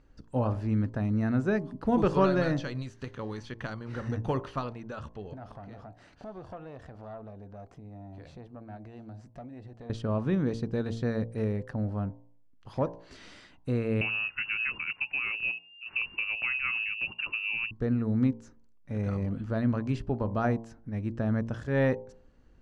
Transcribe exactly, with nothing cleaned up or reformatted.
אוהבים את העניין הזה, כמו בכל... חוץ אולי מהצ'ייניז טקאווייז שקיימים גם בכל כפר נידח פה. נכון, נכון. כמו בכל חברה אולי לדעתי, שיש בה מהגרים, אז תמיד יש את אלה שאוהבים, ויש את אלה שכמובן פחות. בינלאומית, ואני מרגיש פה בבית, אני אגיד את האמת, אחרי